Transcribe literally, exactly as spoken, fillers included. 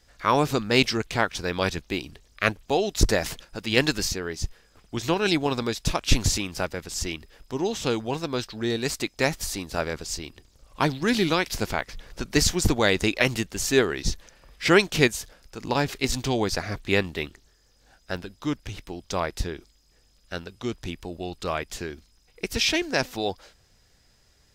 however major a character they might have been. And Bold's death at the end of the series was not only one of the most touching scenes I've ever seen, but also one of the most realistic death scenes I've ever seen. I really liked the fact that this was the way they ended the series, showing kids that life isn't always a happy ending, and that good people die too, and that good people will die too. It's a shame, therefore,